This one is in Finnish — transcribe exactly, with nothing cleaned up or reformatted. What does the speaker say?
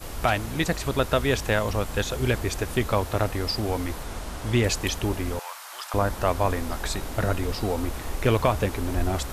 päin. Lisäksi voit laittaa viestejä osoitteessa yle piste fi kautta Radio Suomi viestistudioon. Muista laittaa valinnaksi Radio Suomi kello kaksikymmentä asti.